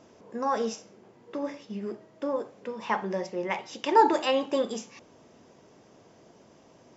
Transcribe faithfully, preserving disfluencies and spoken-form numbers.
no is too you too too helpless really like she cannot do anything is